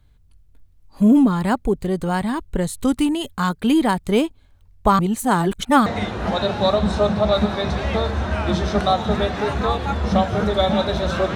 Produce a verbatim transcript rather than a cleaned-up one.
હું મારા પુત્ર દ્વારા પ્રસ્તુતિની આગલી રાત્રે પામેલ સાલના